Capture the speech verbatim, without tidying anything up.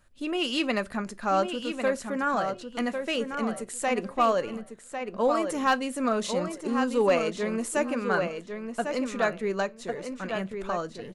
He may even have come to college with a thirst for knowledge and a faith in its exciting quality, only to have these emotions ooze away during the second month of introductory lectures on anthropology.